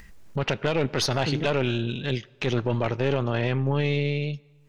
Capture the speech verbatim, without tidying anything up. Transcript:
Muestra claro el personaje, sí, claro, el, el que el bombardero no es muy